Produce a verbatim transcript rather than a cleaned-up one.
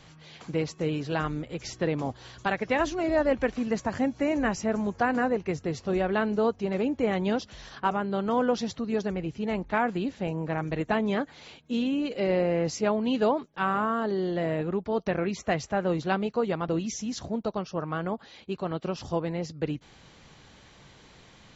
de este Islam extremo. Para que te hagas una idea del perfil de esta gente, Nasser Mutana, del que te estoy hablando, tiene veinte años, abandonó los estudios de medicina en Cardiff, en Gran Bretaña, y eh, se ha unido al eh, grupo terrorista Estado Islámico llamado ISIS, junto con su hermano y con otros jóvenes británicos.